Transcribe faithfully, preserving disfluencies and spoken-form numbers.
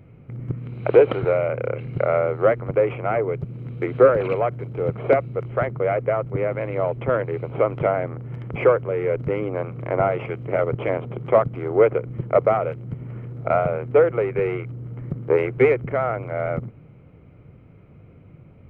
This is a, a recommendation I would be very reluctant to accept, but frankly, I doubt we have any alternative, and sometime shortly, uh, Dean and, and I should have a chance to talk to you with it about it. Uh, thirdly, the, the Viet Cong uh,